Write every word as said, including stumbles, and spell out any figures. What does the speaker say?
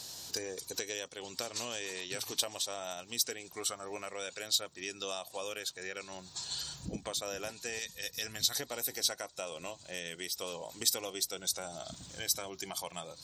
te, que te quería preguntar, ¿no? Eh, ya escuchamos al míster incluso en alguna rueda de prensa pidiendo a jugadores que dieran un, un paso adelante. Eh, el mensaje parece que se ha captado, ¿no? Eh, visto, visto lo visto en esta, en esta última jornada.